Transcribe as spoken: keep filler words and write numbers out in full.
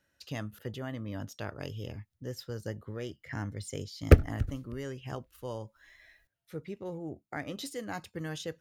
Kim, for joining me on Start Right Here. This was a great conversation, and I think really helpful for people who are interested in entrepreneurship